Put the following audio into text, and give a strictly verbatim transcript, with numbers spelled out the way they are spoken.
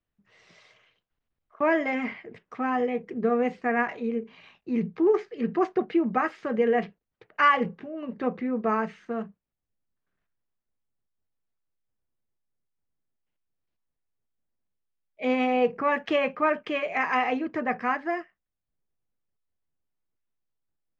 Quale, quale- dove sarà il, il, pus- il posto più basso della... Ah, il punto più basso. E qualche, qualche a- a- aiuto da casa?